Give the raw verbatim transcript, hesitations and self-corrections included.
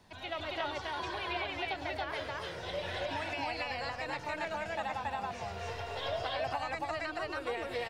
Kilómetros, muy bien, muy contenta. Muy bien, la verdad es que mejor, mejor de lo que esperábamos. Para lo poco que entrenamos, muy bien.